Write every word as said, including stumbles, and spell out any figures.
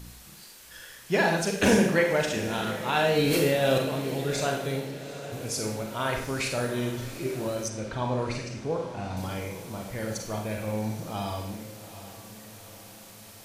Yeah, that's a great question. Uh, I am on the older side of things. So when I first started, it was the Commodore sixty-four. Uh, my, my parents brought that home. Um,